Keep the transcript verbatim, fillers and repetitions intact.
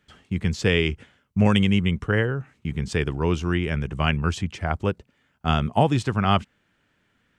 You can say morning and evening prayer. You can say the Rosary and the Divine Mercy Chaplet. Um, all these different options.